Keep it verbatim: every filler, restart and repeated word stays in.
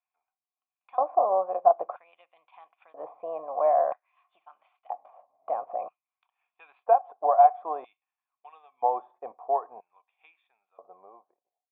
Tell us a little bit about the creative intent for the scene where he's on the steps dancing. Yeah, the steps were actually one of the most important locations of the movie.